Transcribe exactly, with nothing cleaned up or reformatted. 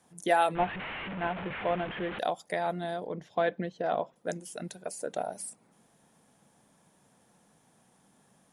Ja, mache ich nach wie vor natürlich auch gerne und freut mich ja auch, wenn das Interesse da ist.